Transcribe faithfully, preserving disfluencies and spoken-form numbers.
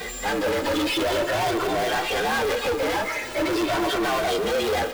tanto de policía local como de nacional, etcétera, necesitamos una hora y media.